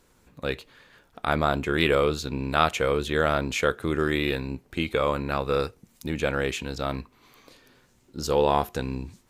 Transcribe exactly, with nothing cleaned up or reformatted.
Like, I'm on Doritos and nachos, you're on charcuterie and pico, and now the new generation is on Zoloft and